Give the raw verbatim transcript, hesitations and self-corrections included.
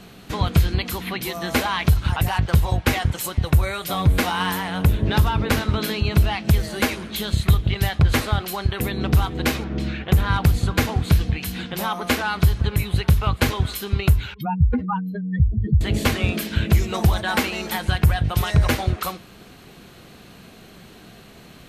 Thoughts, a nickel for your desire. I got the vocab to put the world on fire. Now I remember laying back as a youth, just looking at the sun, wondering about the truth and how it's supposed to be, and how at times that the music felt close to me. Right about the sixteen, you know what I mean. As I grab the microphone, come.